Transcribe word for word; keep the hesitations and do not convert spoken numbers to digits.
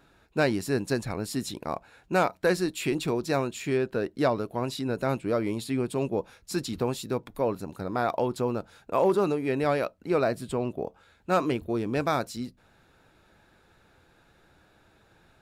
那也是很正常的事情啊。那但是全球这样缺的药的光烯呢，当然主要原因是因为中国自己东西都不够了，怎么可能卖到欧洲呢？那欧洲很多原料又又来自中国，那美国也没有办法急。